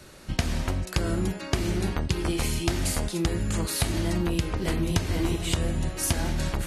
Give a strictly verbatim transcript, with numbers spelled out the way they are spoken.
Comme une idée fixe qui me poursuit la nuit, la nuit, la nuit, je savais.